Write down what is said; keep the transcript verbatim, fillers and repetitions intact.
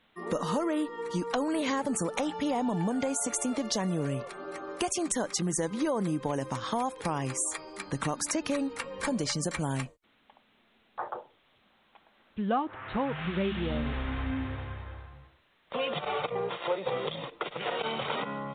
But hurry, you only have until eight p m on Monday sixteenth of January. Get in touch and reserve your new boiler for half price. The clock's ticking, conditions apply. Blog Talk Radio.